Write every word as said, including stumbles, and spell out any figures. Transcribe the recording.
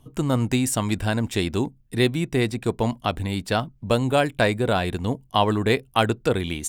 നന്ദി സംവിധാനം ചെയ്തു രവി തേജയ്ക്കൊപ്പം അഭിനയിച്ച ബംഗാൾ ടൈഗർ ആയിരുന്നു അവളുടെ അടുത്ത റിലീസ്.